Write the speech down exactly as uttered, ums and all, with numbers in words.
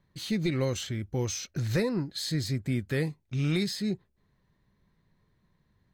έχει δηλώσει πως δεν συζητείται λύση